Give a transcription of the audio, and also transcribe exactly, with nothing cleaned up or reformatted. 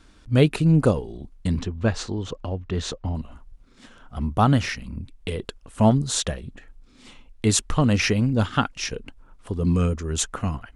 making gold into vessels of dishonour, and banishing it from the state, is punishing the hatchet for the murderer's crime.